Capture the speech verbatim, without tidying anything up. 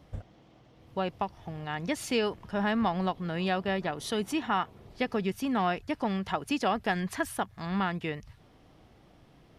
為博紅顏一笑，佢喺網絡女友嘅遊說之下，一個月之內一共投資咗近七十五萬元。